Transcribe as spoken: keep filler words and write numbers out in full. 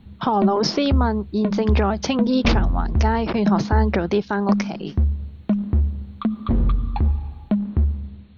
何老師問現正在青衣長環街勸學生早啲返屋企